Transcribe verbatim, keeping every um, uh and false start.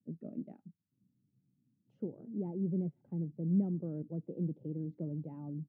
is going down. Sure. Yeah, even if kind of the number, like the indicator is going down